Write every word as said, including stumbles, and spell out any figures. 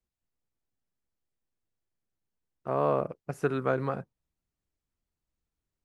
اه بس الم... الم...